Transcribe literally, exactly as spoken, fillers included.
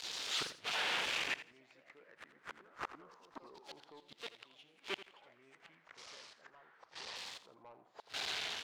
musical activity will also be engaging community projects alive throughout the months.